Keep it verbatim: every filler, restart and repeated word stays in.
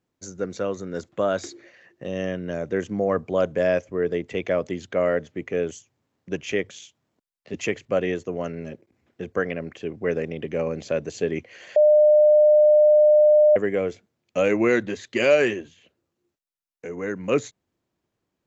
themselves in this bus, and uh, there's more bloodbath where they take out these guards because the chick's the chick's buddy is the one that is bringing them to where they need to go inside the city. Every goes, I wear disguise. I wear must.